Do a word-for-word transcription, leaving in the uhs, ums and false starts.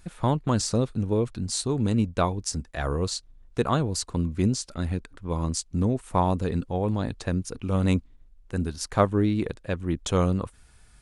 I found myself involved in so many doubts and errors that I was convinced I had advanced no farther in all my attempts at learning than the discovery at every turn of